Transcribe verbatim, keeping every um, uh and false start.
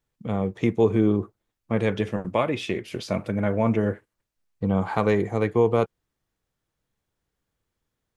uh, people who might have different body shapes or something, and I wonder, you know, how they how they go about